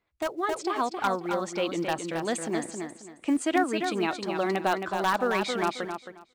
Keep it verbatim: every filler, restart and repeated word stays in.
that wants to help our real estate investor listeners. Consider reaching out to learn about collaboration opportunities.